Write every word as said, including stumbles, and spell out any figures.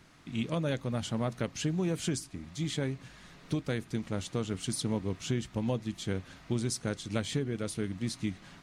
I ona jako nasza matka przyjmuje wszystkich. Dzisiaj tutaj w tym klasztorze wszyscy mogą przyjść, pomodlić się, uzyskać dla siebie, dla swoich bliskich